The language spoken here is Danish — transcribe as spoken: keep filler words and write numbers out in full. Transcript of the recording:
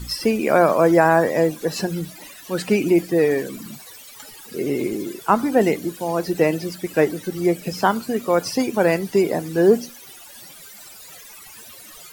se, og, og jeg er sådan måske lidt øh, øh, ambivalent i forhold til dannelsesbegrebet, fordi jeg kan samtidig godt se, hvordan det er med